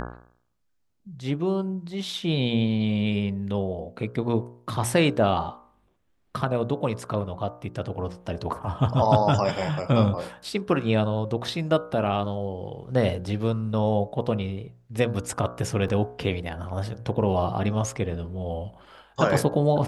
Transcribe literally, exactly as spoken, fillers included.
自分自身の結局稼いだ金をどこに使うのかっていったところだったりとああ、か はいはいはいうん、はいはい。シンプルにあの独身だったらあのね、自分のことに全部使ってそれで OK みたいな話、ところはありますけれども、やっはい。ぱそこも